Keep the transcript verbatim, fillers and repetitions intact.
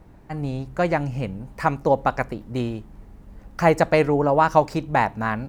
อันนี้ก็ยังเห็นทำตัวปกติดีใครจะไปรู้แล้วว่าเขาคิดแบบนั้น